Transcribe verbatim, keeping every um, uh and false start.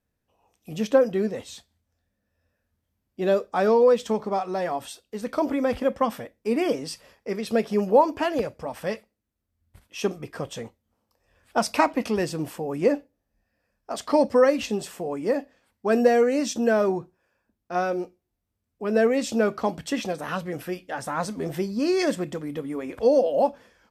You just don't do this. You know, I always talk about layoffs. Is the company making a profit? It is. If it's making one penny of profit, shouldn't be cutting. That's capitalism for you. That's corporations for you. When there is no, um, when there is no competition, as there has been for, as there hasn't been for years with W W E, or